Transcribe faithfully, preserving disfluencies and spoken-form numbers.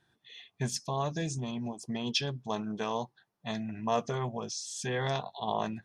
His father's name was Major Blundell and mother was Sarah Onn.